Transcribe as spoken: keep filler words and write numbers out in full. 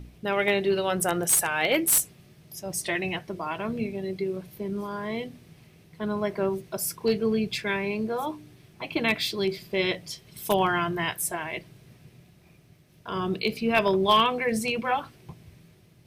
Now we're going to do the ones on the sides. So starting at the bottom, you're going to do a thin line, kind of like a, a squiggly triangle. I can actually fit four on that side. Um, if you have a longer zebra,